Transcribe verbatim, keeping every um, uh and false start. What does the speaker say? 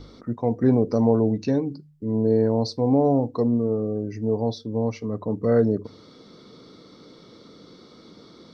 plus complet, notamment le week-end. Mais en ce moment, comme euh, je me rends souvent chez ma compagne et